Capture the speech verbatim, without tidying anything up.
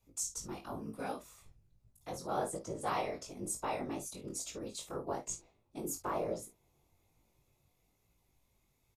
to my own growth, as well as a desire to inspire my students to reach for what inspires